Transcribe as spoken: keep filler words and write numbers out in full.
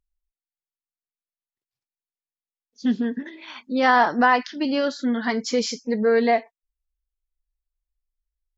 Hı hı. Ya belki biliyorsundur hani çeşitli böyle